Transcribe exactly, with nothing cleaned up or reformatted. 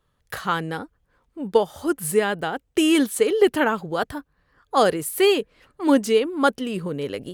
کھانا بہت زیادہ تیل سے لتھڑا ہوا تھا اور اس سے مجھے متلی ہونے لگی۔